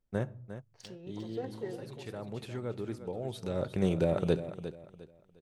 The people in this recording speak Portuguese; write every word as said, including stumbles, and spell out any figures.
né? Sim, com E certeza. conseguem tirar muitos jogadores bons da, que nem da, da,